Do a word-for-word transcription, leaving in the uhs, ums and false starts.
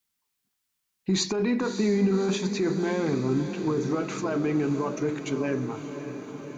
He studied at the University of Maryland with Rudd Fleming and Roderick Jellema.